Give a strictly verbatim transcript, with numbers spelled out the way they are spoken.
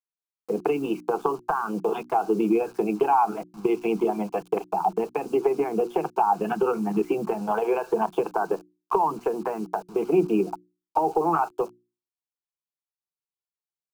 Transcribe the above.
prevista soltanto nel caso di violazioni gravi definitivamente accertate. Per definitivamente accertate naturalmente si intendono le violazioni accertate con sentenza definitiva o con un atto